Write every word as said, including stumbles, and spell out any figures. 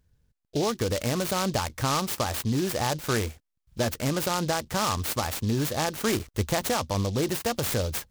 Or go to amazon.com slash news ad free. That's amazon.com slash news ad free to catch up on the latest episodes